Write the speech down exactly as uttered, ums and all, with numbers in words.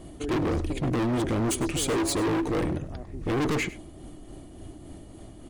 იქნებ ომის გამოსვლით საერთო უკრაინა. ევროკავშირი